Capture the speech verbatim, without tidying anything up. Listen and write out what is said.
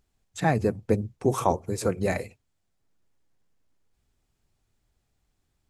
ใช่จะเป็นภูเขาเป็นส่วนใหญ่